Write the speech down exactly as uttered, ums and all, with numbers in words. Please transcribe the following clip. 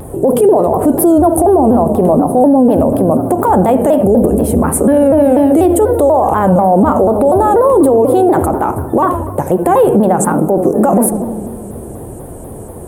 お着物は普通の小物のお着物、訪問着のお着物とかはだいたいごぶにします。でちょっとあの、まあ、大人の上品な方はだいたい皆さんごぶがおすすめ。